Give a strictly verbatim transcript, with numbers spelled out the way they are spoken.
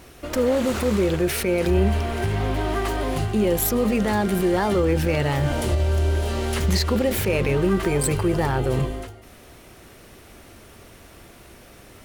Todo o poder de Fairy e a suavidade de Aloe Vera. Descubra Fairy Limpeza e Cuidado.